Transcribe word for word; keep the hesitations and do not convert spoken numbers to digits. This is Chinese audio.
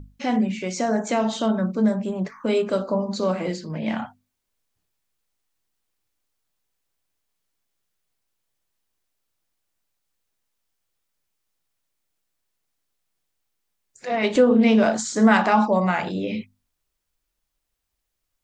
看你学校的教授能不能给你推一个工作，还是怎么样。对，就那个死马当活马医。